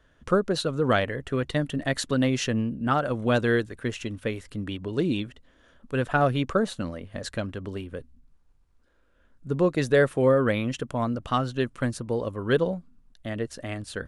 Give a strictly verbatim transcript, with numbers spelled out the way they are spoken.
Purpose of the writer to attempt an explanation not of whether the Christian faith can be believed, but of how he personally has come to believe it. The book is therefore arranged upon the positive principle of a riddle and its answer.